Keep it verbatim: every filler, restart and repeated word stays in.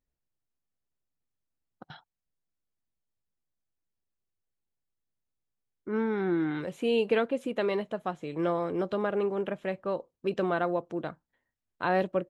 Mm, sí, creo que sí, también está fácil. No, no tomar ningún refresco y tomar agua pura. A ver, ¿por